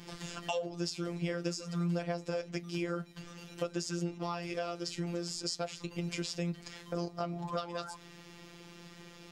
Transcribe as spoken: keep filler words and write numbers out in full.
Oh, this room here, this is the room that has the, the gear. But this isn't why uh, this room is especially interesting. It'll, um, I mean, that's...